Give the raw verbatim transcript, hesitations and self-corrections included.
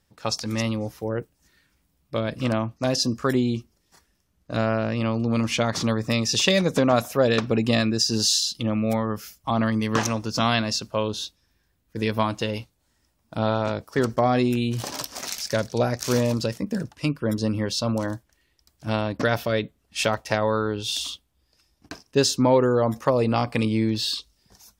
custom manual for it. But, you know, nice and pretty, uh, you know, aluminum shocks and everything. It's a shame that they're not threaded, but again, this is, you know, more of honoring the original design, I suppose, for the Avante. Uh, clear body. It's got black rims. I think there are pink rims in here somewhere. Uh, graphite shock towers. This motor I'm probably not going to use.